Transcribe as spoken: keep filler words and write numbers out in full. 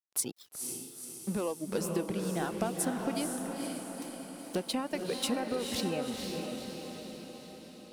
Bylo vůbec dobrý nápad sem chodit? Začátek večera byl příjemný.